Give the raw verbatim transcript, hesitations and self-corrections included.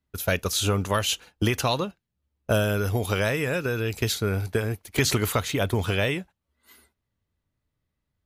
het feit dat ze zo'n dwarslid hadden. Uh, de Hongarije, hè, de, de, christen, de, de christelijke fractie uit Hongarije.